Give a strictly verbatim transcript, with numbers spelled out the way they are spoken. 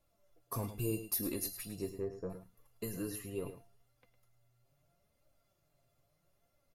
Compared to its predecessor, Is This Real?